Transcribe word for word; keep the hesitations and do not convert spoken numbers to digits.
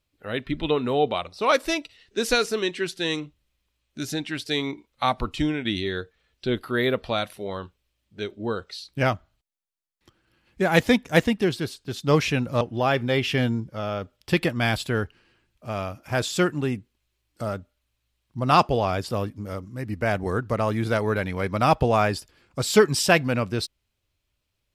right? People don't know about him. So I think this has some interesting, this interesting opportunity here to create a platform that works. Yeah. Yeah, I think I think there's this this notion of Live Nation, uh, Ticketmaster uh, has certainly uh, monopolized, I'll, uh, maybe bad word, but I'll use that word anyway, monopolized a certain segment of this